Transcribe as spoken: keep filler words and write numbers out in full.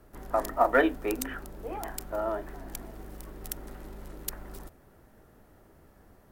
Are, are very big? Yeah. Right.